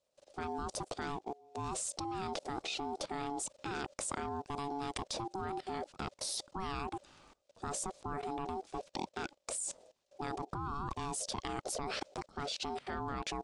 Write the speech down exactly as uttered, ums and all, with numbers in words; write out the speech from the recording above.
I multiply this demand function times x, I will get a negative one half x squared plus a four hundred fifty x. Now the goal is to answer the question how large or